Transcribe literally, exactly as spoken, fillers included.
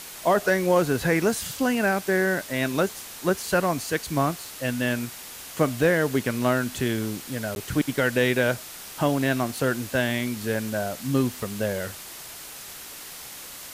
our thing was is, hey, let's fling it out there and let's let's set on six months, and then from there we can learn to, you know, tweak our data, hone in on certain things, and uh, move from there.